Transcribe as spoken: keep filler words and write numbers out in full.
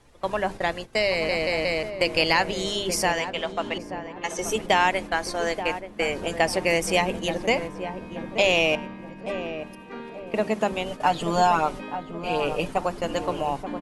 como los trámites de, de que la visa, de que los papeles que necesitar en caso de que te- en caso de que decidas irte. Eh, Creo que también ayuda eh, esta cuestión de como